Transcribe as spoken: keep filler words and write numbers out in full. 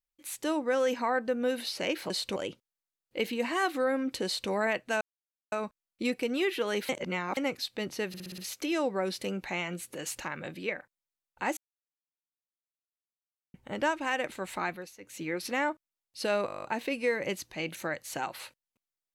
It's still really hard to move safely. If you have room to store it, though, you can usually fit now inexpensive steel roasting pans this time of year. I and I've had it for five or six years now, so I figure it's paid for itself.